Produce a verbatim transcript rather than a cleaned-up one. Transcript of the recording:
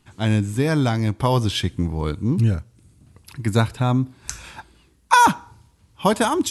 eine sehr lange Pause schicken wollten, ja. gesagt haben, ah, heute Abend